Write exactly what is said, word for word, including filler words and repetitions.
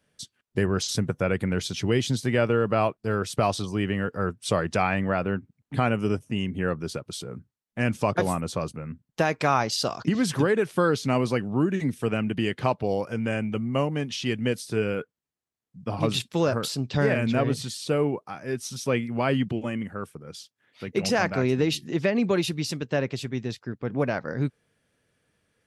They were sympathetic in their situations together about their spouses leaving or, or sorry, dying rather. Kind of the theme here of this episode. And fuck I've, Alana's husband. That guy sucked. He was great at first, and I was like rooting for them to be a couple. And then the moment she admits to the husband, just flips her, and turns. Yeah, and right? that was just so. It's just like, why are you blaming her for this? Like, exactly. They, sh- if anybody should be sympathetic, it should be this group. But whatever. Who